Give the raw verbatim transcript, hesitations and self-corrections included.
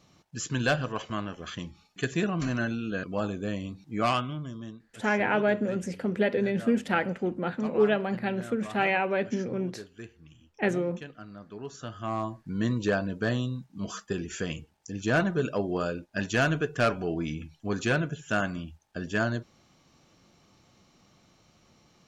بسم الله الرحمن الرحيم. كثيرا من الوالدين يعانون من Tage arbeiten und sich komplett in den fünf Tagen tot machen, oder man kann fünf Tage arbeiten und also أن دروسها من جانبين مختلفين. الجانب الأول الجانب التربوي والجانب الثاني الجانب